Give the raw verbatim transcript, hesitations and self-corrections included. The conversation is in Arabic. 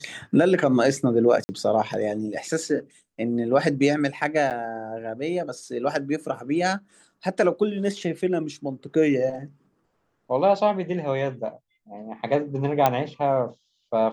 ده اللي كان ناقصنا دلوقتي بصراحة، يعني الإحساس إن الواحد بيعمل حاجة غبية بس الواحد بيفرح بيها، حتى لو كل الناس شايفينها مش منطقية يعني. والله يا صاحبي دي الهوايات بقى، يعني حاجات بنرجع نعيشها في